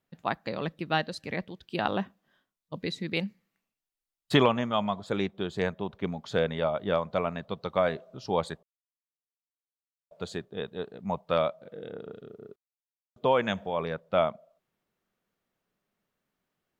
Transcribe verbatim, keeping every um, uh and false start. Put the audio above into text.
että vaikka jollekin väitöskirjatutkijalle sopisi hyvin. Silloin nimenomaan, kun se liittyy siihen tutkimukseen ja, ja on tällainen totta kai suosittu, mutta toinen puoli, että